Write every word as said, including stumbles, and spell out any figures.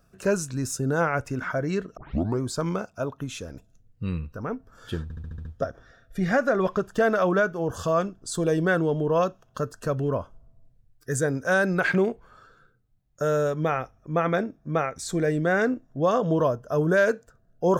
مركز لصناعة الحرير وما يسمى القيشاني. مم. تمام؟ جميل. طيب في هذا الوقت كان أولاد أورخان سليمان ومراد قد كبرا. إذن الآن نحن مع مع من؟ مع سليمان ومراد أولاد